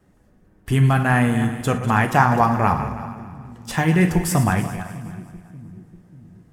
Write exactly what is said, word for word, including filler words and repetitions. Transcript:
พิมพ์มาในจดหมายจางวังหร่ำใช้ได้ทุกสมัย